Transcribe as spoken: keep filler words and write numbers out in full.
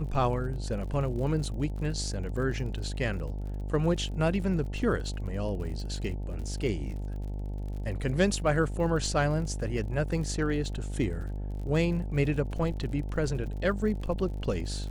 powers and upon a woman's weakness and aversion to scandal, from which not even the purest may always escape unscathed. And convinced by her former silence that he had nothing serious to fear, Wayne made it a point to be present at every public place